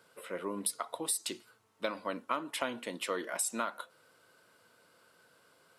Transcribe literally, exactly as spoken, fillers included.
of the room's acoustic than when I'm trying to enjoy a snack.